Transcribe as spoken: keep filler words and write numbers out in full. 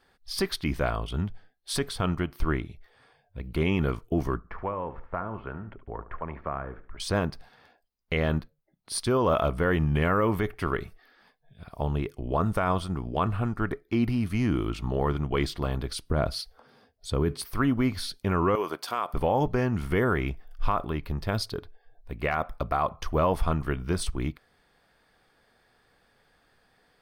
sixty thousand six hundred three, a gain of over twelve thousand, or twenty-five percent, and still a, a very narrow victory. Only one thousand one hundred eighty views more than Wasteland Express. So its three weeks in a row at the top have all been very hotly contested. The gap about twelve hundred this week.